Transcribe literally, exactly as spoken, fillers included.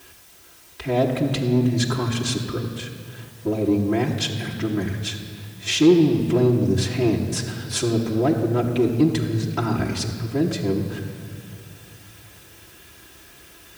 Tad continued his cautious approach, lighting match after match, shading the flame with his hands so that the light would not get into his eyes and prevent him